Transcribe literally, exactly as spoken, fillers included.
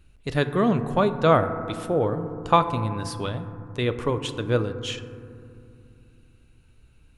It had grown quite dark before, talking in this way, they approached the village.